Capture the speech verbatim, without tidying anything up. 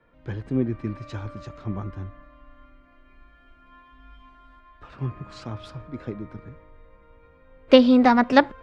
पहले तो मेरे दिल की चाहत जख्म बांधन, पर उनमें को साफ साफ दिखाई देता है। ते हिंदा मतलब